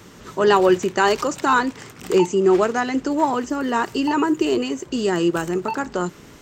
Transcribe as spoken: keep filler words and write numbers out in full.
o la bolsita de costal, eh, si no, guardarla en tu bolso la, y la mantienes y ahí vas a empacar todas